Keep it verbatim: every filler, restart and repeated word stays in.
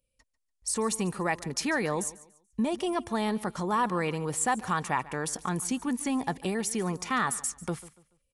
sourcing correct materials, making a plan for collaborating with subcontractors on sequencing of air sealing tasks before